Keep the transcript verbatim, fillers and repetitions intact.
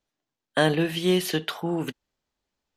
Un levier se trouve